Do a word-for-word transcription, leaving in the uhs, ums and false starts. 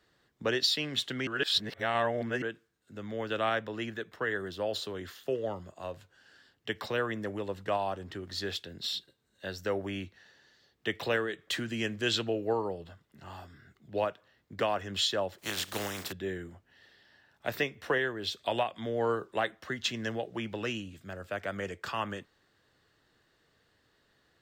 But it seems to me the more that I believe that prayer is also a form of declaring the will of God into existence, as though we declare it to the invisible world, um, what God himself is going to do. I think prayer is a lot more like preaching than what we believe. Matter of fact, I made a comment